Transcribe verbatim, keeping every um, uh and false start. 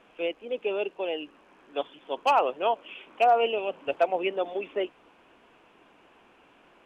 que tiene que ver con el, los hisopados, ¿no? Cada vez lo, lo estamos viendo muy seguido.